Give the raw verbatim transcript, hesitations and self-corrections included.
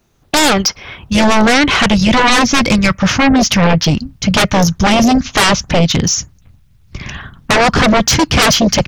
And you will learn how to utilize it in your performance strategy to get those blazing fast pages. I will cover two caching techniques